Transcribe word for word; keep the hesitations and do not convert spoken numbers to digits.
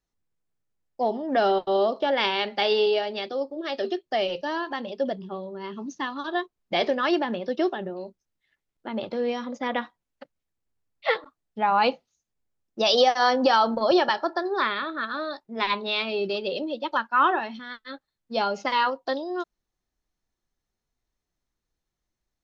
Cũng được, cho làm, tại vì ờ, nhà tôi cũng hay tổ chức tiệc á, ba mẹ tôi bình thường mà không sao hết á. Để tôi nói với ba mẹ tôi trước là được. Ba mẹ tôi ờ, không sao đâu. Rồi, vậy ờ, giờ bữa giờ bà có tính là hả, làm nhà thì địa điểm thì chắc là có rồi ha. Giờ sao tính